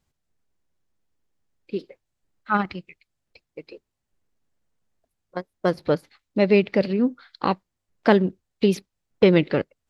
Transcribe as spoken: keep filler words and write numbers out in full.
ठीक है। हाँ ठीक है ठीक है ठीक। बस बस बस, मैं वेट कर रही हूँ। आप कल प्लीज पेमेंट कर